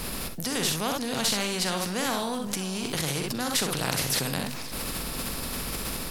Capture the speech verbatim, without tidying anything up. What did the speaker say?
Dus wat nu als jij jezelf wel die reep melkchocolade gaat gunnen?